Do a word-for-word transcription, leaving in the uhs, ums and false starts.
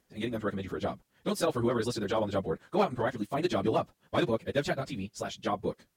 and getting them to recommend you for a job. Don't settle for whoever has listed their job on the job board. Go out and proactively find a job you'll love. Buy the book at devchat dot t v slash job book.